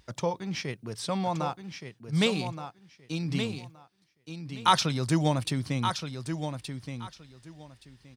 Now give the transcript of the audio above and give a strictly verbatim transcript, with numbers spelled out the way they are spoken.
are talking shit with someone that shit with me, someone that indie, indie. Actually, you'll do one of two things. Actually, you'll do one of two things. Actually, you'll do one of two things.